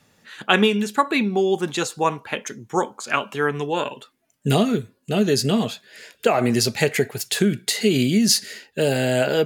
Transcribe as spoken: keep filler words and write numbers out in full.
I mean, there's probably more than just one Patrick Brooks out there in the world. No, no, there's not. I mean, there's a Patrick with two T's, uh,